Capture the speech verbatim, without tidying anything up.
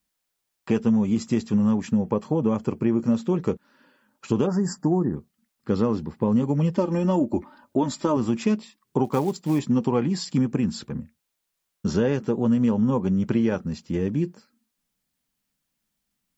К этому естественно-научному подходу автор привык настолько, что даже историю, казалось бы, вполне гуманитарную науку, он стал изучать, руководствуясь натуралистскими принципами. За это он имел много неприятностей и обид.